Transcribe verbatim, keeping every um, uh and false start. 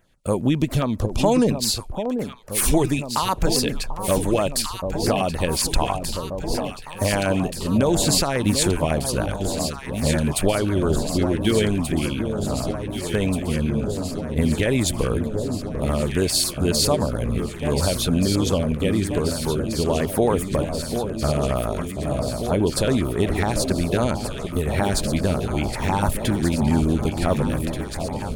Uh, we become proponents for the opposite of what God has taught. And no society survives that. And it's why we were we were doing the uh, thing in in Gettysburg uh, this this summer. And we'll have some news on Gettysburg for July fourth. But uh, uh, I will tell you, it has to be done. It has to be done. We have to renew the covenant.